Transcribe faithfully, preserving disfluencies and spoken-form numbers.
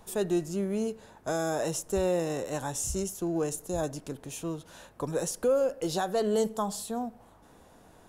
Le fait de dire oui, euh, Esther est raciste ou Esther a dit quelque chose comme ça. Est-ce que j'avais l'intention